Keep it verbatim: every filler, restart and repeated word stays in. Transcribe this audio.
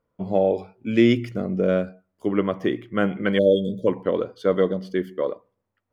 har liknande problematik. Men, men jag har ingen koll på det, så jag vågar inte stifta på det.